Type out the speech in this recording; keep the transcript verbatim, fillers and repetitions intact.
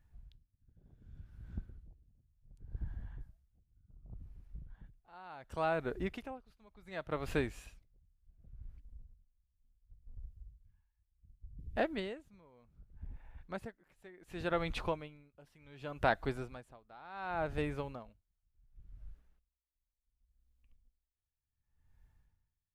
Ah, claro. E o que que ela costuma cozinhar pra vocês? É mesmo? Mas você geralmente comem, assim, no jantar, coisas mais saudáveis ou não?